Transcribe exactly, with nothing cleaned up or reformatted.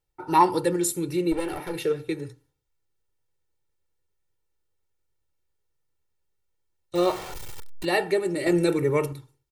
معاهم قدام الاسموديني باين او حاجه شبه كده. اه، لاعب جامد من ايام نابولي برضه.